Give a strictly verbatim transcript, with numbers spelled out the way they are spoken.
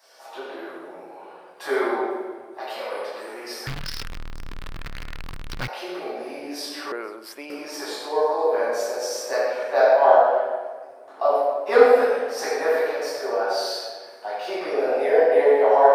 to do. Two, I can't wait to do these things. Keeping these truths, these historical events that, that are of infinite significance to us, by keeping them near and dear to your heart.